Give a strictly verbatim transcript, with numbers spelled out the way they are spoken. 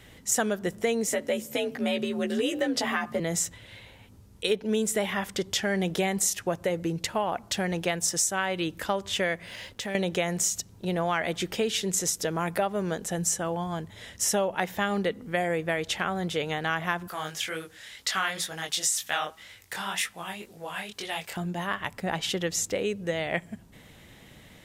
some of the things that they think maybe would lead them to happiness, it means they have to turn against what they've been taught, turn against society, culture, turn against, you know, our education system, our governments, and so on. So I found it very, very challenging, and I have gone through times when I just felt, gosh, why, why did I come back? I should have stayed there.